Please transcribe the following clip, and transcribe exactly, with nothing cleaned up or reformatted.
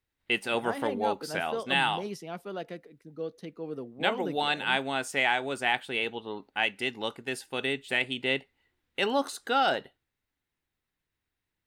It's over I for woke cells. Now, amazing. I feel like I could go take over the world. Number one, again. I want to say I was actually able to. I did look at this footage that he did. It looks good.